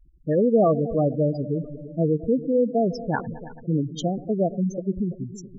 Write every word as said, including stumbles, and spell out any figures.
Very well, replied Rosalie. I will take your advice, Captain, and enchant the weapons of the Pinkies.